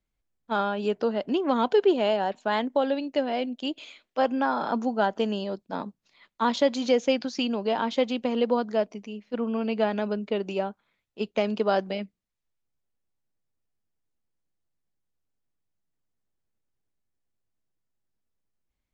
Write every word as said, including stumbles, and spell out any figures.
हाँ ये तो है, नहीं वहां पे भी है यार, फैन फॉलोइंग तो है इनकी। पर ना अब वो गाते नहीं है उतना। आशा जी जैसे ही तो सीन हो गया, आशा जी पहले बहुत गाती थी, फिर उन्होंने गाना बंद कर दिया एक टाइम के बाद में।